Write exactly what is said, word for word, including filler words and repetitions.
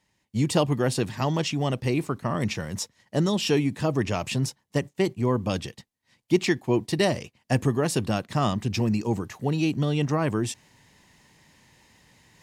You tell Progressive how much you want to pay for car insurance, and they'll show you coverage options that fit your budget. Get your quote today at Progressive dot com to join the over twenty-eight million drivers.